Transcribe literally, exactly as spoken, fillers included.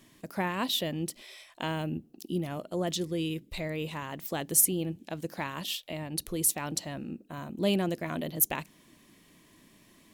a crash, and um, you know, allegedly Perry had fled the scene of the crash, and police found him um, laying on the ground in his back.